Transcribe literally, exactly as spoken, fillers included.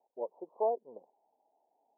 What should frighten me?